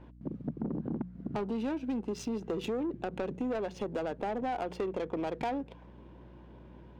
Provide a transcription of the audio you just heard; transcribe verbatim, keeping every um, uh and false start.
El dijous vint-i-sis de juny, a partir de les set de la tarda, el Centre Comarcal